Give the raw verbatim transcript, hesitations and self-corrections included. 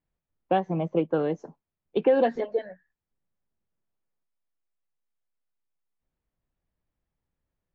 cada semestre y todo eso. ¿Y qué duración tiene?